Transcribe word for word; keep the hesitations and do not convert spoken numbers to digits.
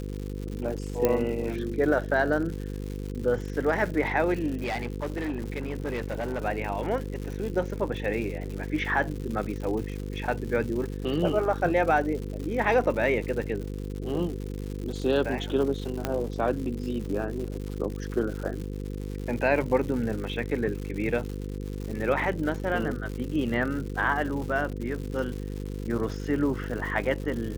بس هو آم، مشكلة فعلا. بس الواحد بيحاول يعني بقدر الإمكان يقدر يتغلب عليها. عموما التسويف ده صفة بشرية، يعني مفيش حد ما بيسوفش، مفيش حد بيقعد يقول طب امم يلا خليها بعدين، دي حاجة طبيعية كده كده. امم بس هي فاهم. المشكلة بس انها ساعات بتزيد يعني، بتبقى مشكلة، فاهم. انت عارف برضو من المشاكل الكبيرة ان الواحد مثلا امم لما بيجي ينام عقله بقى بيفضل يرسله في الحاجات